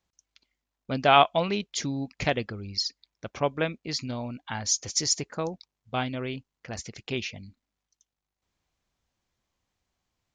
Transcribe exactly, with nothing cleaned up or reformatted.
When there are only two categories, the problem is known as statistical binary classification.